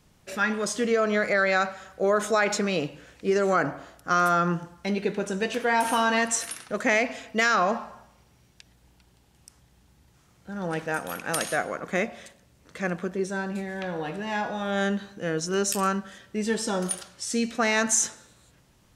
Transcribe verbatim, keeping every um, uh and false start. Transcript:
Find a studio in your area or fly to me, either one. Um, and you could put some Vitrograph on it, okay? Now, I don't like that one. I like that one, okay? Kind of put these on here. I don't like that one. There's this one. These are some sea plants.